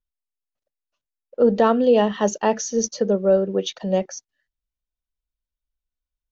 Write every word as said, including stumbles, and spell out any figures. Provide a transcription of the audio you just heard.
Udomlya has access to the road which connects